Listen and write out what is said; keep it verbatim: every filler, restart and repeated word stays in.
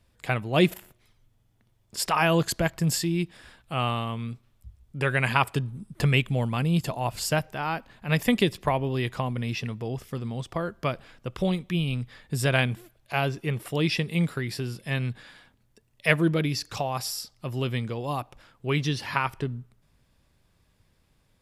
kind of lifestyle expectancy. Um, they're going to have to to make more money to offset that. And I think it's probably a combination of both for the most part. But the point being is that as inflation increases and everybody's costs of living go up, wages have to